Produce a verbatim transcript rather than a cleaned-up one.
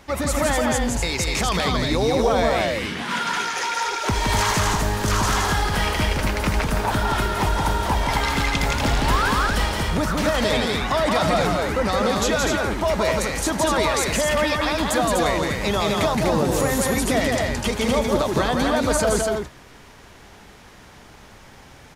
with his friends is coming your way. With Penny, Idaho, Banana Joe, Bobbit, Tobias, Carey and Darwin in our Gumball and Friends Weekend, kicking off with a brand new episode.